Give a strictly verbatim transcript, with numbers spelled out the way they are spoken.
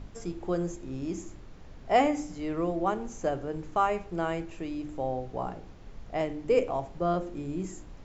sequence is S zero one seven five nine three four Y and date of birth is